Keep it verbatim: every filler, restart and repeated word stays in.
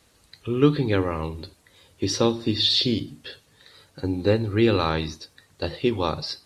Looking around, he saw these sheep and then realized that he was